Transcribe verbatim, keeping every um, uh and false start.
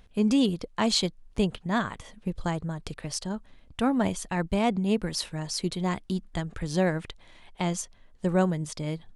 "Indeed, I should think not," replied Monte Cristo. "Dormice are bad neighbors for us who do not eat them preserved, as the Romans did."